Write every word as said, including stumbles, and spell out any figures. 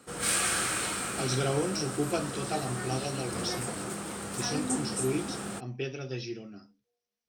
Els graons ocupen tota l'amplada del recinte i són construïts amb pedra de Girona.